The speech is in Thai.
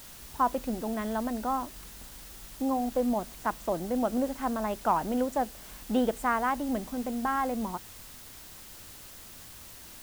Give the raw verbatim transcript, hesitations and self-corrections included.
พอไปถึงตรงนั้นแล้วมันก็งงไปหมดสับสนไปหมดไม่รู้จะทำอะไรก่อนไม่รู้จะดีกับซาร่าดีเหมือนคนเป็นบ้าเลยหมอ